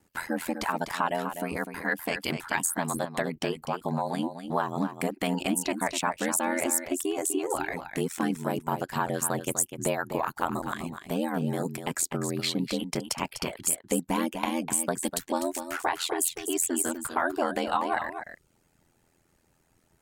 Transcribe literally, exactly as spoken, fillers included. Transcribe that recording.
perfect avocado for your perfect impress them on the third date guacamole? Well, good thing Instacart shoppers are as picky as you are. They find ripe avocados like it's their guac on the line. They are milk expiration date detectives. They bag eggs like the twelve precious pieces of cargo they are.